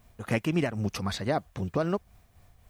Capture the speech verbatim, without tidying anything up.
Lo que hay que mirar mucho más allá, puntual no,